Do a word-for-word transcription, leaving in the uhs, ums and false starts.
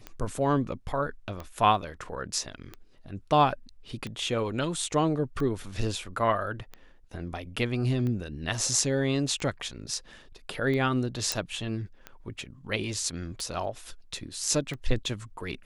performed the part of a father towards him, and thought he could show no stronger proof of his regard than by giving him the necessary instructions to carry on the deception which had raised himself to such a pitch of great